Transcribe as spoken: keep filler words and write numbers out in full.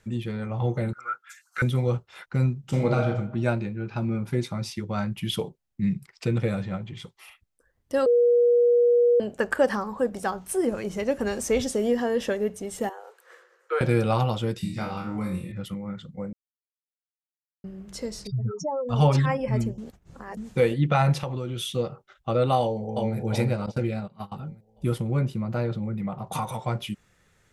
地学的，然后我感觉他们跟中国跟中国大学很不一样的点，就是他们非常喜欢举手，嗯，真的非常喜欢举手。就的课堂会比较自由一些，就可能随时随地他的手就举起来了。对对，然后老师会停一下，然后就问你有什么问什么问题。嗯，确实，这样差异还挺大、嗯。对，一般差不多就是好的，那我我先讲到这边了啊。有什么问题吗？大家有什么问题吗？啊，夸夸夸举。